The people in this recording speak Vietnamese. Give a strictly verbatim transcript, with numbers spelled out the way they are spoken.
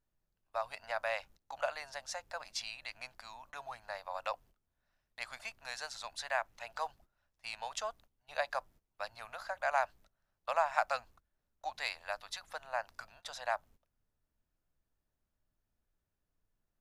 Và huyện Nhà Bè cũng đã lên danh sách các vị trí để nghiên cứu đưa mô hình này vào hoạt động. Để khuyến khích người dân sử dụng xe đạp thành công thì mấu chốt như Ai Cập và nhiều nước khác đã làm, đó là hạ tầng, cụ thể là tổ chức phân làn cứng cho xe đạp.